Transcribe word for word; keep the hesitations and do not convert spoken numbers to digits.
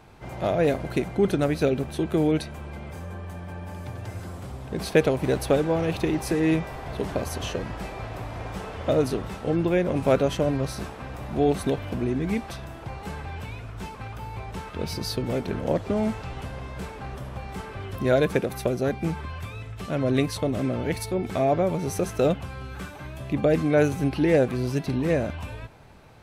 Ah ja, okay, gut, dann habe ich sie halt noch zurückgeholt. Jetzt fährt auch wieder zweibahnig der I C E. So passt es schon. Also, umdrehen und weiter schauen, was, wo es noch Probleme gibt. Das ist soweit in Ordnung. Ja, der fährt auf zwei Seiten. Einmal links rum, einmal rechts rum. Aber, was ist das da? Die beiden Gleise sind leer. Wieso sind die leer?